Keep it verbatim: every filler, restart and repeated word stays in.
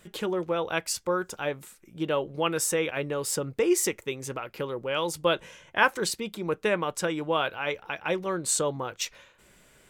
killer whale expert. I've, you know, want to say I know some basic things about killer whales, but after speaking with them, I'll tell you what, I, I, I learned so much.